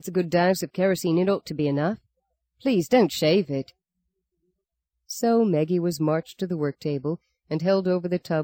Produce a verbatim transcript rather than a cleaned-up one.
It's a good douse of kerosene. It ought to be enough. Please don't shave it." So Meggie was marched to the work-table and held over the tub